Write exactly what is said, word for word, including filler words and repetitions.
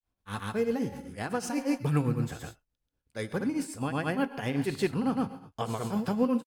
आफैलाई व्यावसायिक भन्नुहुन्छ, तैपनि समयमा टाइम सिट हुन असमर्थ हुनुहुन्छ।